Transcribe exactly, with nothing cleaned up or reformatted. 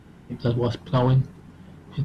that was plowing